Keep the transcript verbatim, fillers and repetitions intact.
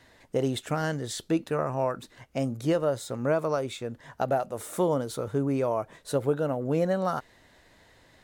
that He's trying to speak to our hearts and give us some revelation about the fullness of who we are. So if we're going to win in life,